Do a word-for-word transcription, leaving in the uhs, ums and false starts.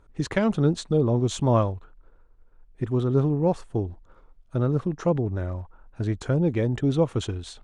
His countenance no longer smiled. It was a little wrathful, and a little troubled now, as he turned again to his officers.